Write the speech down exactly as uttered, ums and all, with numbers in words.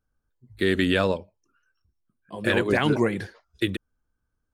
gave a yellow. Oh, no, and it was downgrade.